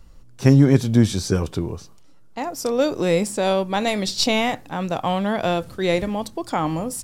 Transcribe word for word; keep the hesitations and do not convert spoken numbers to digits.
Can you introduce yourself to us? Absolutely. So my name is Chant. I'm the owner of Creative Multiple Commas.